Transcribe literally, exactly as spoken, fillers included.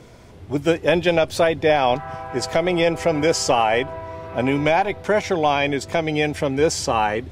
with the engine upside down is coming in from this side. A pneumatic pressure line is coming in from this side.